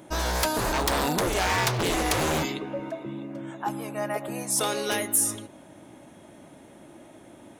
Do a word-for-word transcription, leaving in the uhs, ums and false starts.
Sunlight.